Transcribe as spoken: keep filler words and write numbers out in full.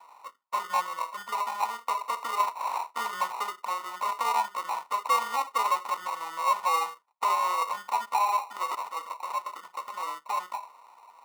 el menú no cumplía con las expectativas y me fui por un restaurante más pequeño, pero que el menú me dejó eh, encantada, y esa es otra cosa que tienes que tener en cuenta.